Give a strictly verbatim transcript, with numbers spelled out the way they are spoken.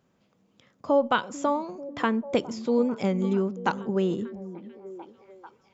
Koh Buck Song Tan Teck Soon and Lui Tuck Yew